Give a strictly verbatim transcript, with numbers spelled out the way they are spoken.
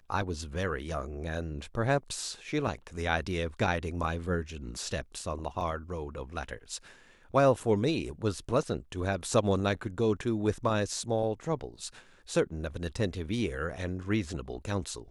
I was very young, and perhaps she liked the idea of guiding my virgin steps on the hard road of letters, while for me it was pleasant to have someone I could go to with my small troubles, certain of an attentive ear and reasonable counsel.